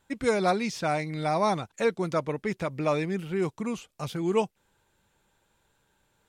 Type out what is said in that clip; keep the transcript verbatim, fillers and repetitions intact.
municipio de La Lisa, en La Habana, el cuentapropista Vladimir Ríos Cruz aseguró